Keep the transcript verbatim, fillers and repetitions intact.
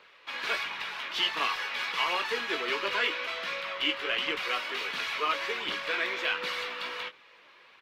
キーパー慌てんでもよかたい。いくら意欲があっても枠にいかないんじゃ。